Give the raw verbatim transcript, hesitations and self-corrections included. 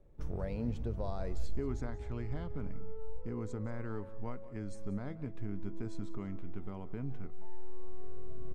range device. It was actually happening. It was a matter of what is the magnitude that this is going to develop into.